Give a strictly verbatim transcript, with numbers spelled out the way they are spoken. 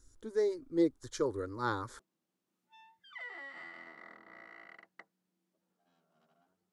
Do they make the children laugh?